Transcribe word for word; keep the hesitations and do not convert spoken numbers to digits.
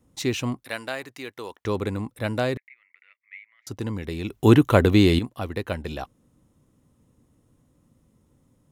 ശേഷം രണ്ടായിരത്തിയെട്ട് ഒക്ടോബറിനും രണ്ടായിരത്തിയൊമ്പത് മെയ് മാസത്തിനും ഇടയിൽ ഒരു കടുവയെയും അവിടെ കണ്ടില്ല.